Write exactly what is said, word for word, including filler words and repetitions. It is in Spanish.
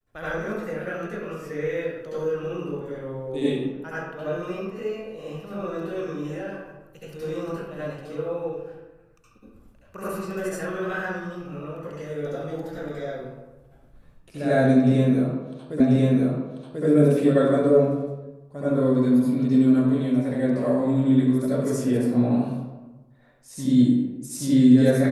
Para mí me gustaría realmente conocer todo el mundo, pero Sí. actualmente, en este momento de mi vida, estoy en otros planes. Quiero profesionalizarme más a mí mismo, ¿no? Porque de verdad me gusta lo que hago. Claro, entiendo, entiendo. Pues bueno, es que igual cuando, cuando digamos, uno tiene una opinión acerca del trabajo y uno le gusta, pues sí, es como, sí, sí, ya sea